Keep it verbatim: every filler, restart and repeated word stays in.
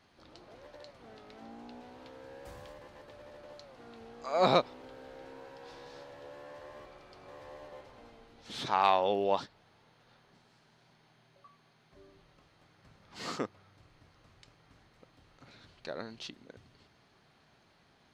Ugh. Foul. Got an achievement.